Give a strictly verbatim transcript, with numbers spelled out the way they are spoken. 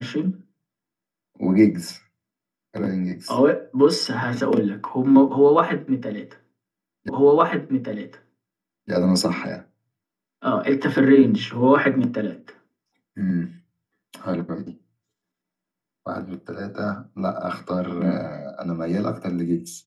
ماشي. وجيجز. راين جيجز. أهو بص هقول لك، هم هو واحد من ثلاثة. هو واحد من ثلاثة. يعني انا صح يعني. اه انت في الرينج، هو واحد من ثلاثة. امم حلوة دي. واحد من التلاتة. لا اختار، آه، انا ميال اكتر لجيجز.